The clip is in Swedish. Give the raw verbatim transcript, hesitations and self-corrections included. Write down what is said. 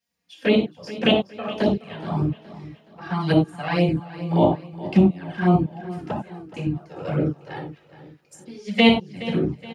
sprängten genom handelsdesign och handfattig rutan. Så det är väldigt roligt.